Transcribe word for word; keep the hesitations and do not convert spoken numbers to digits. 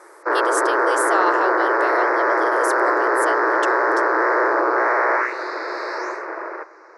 He distinctly saw how one barrel leveled at his forehead suddenly dropped.